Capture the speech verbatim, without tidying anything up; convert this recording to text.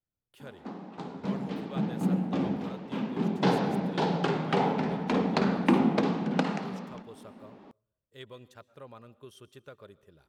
କ୍ଷରେ ବଢ଼ୁଥିବା ଦେଶାନ୍ତର ଭାରତୀୟ ଗୋଷ୍ଠୀ ଶାସ୍ତ୍ରୀୟ ପୃଷ୍ଠପୋଷକ ଏବଂ ଛାତ୍ରମାନଙ୍କୁ ସୂଚିତ କରିଥିଲା।